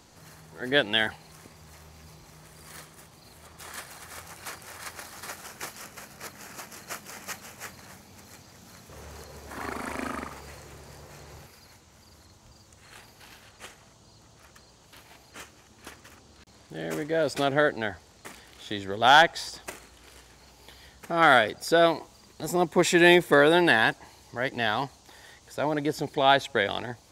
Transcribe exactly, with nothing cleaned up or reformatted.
We're getting there. There we go, it's not hurting her. She's relaxed. All right, so let's not push it any further than that right now, because I want to get some fly spray on her.